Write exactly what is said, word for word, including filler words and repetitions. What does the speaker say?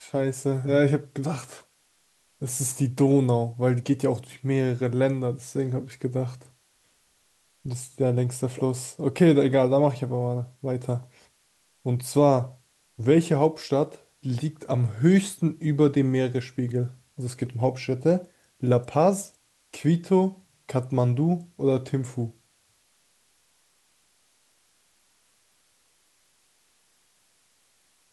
Scheiße. Ja, ich habe gedacht, es ist die Donau, weil die geht ja auch durch mehrere Länder. Deswegen habe ich gedacht, das ist der längste Fluss. Okay, da- egal, da mache ich aber mal weiter. Und zwar, welche Hauptstadt liegt am höchsten über dem Meeresspiegel? Also es geht um Hauptstädte. La Paz, Quito, Kathmandu oder Thimphu?